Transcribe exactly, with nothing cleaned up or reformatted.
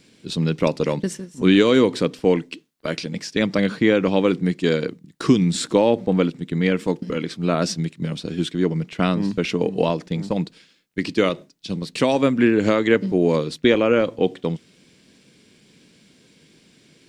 som ni pratade om. Precis. Och det gör ju också att folk verkligen extremt engagerade och har väldigt mycket kunskap om väldigt mycket mer. Folk börjar liksom lära sig mycket mer om så här, hur ska vi jobba med transfers och, och allting mm. sånt. Vilket gör att, att kraven blir högre mm. på spelare och de